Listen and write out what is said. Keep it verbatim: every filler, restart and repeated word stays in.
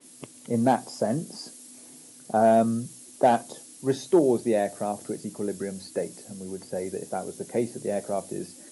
in that sense, um, that restores the aircraft to its equilibrium state. And we would say that if that was the case, that the aircraft is